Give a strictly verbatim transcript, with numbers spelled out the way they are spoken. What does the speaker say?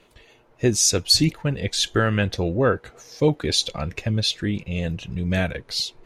His subsequent experimental work focused on chemistry and pneumatics.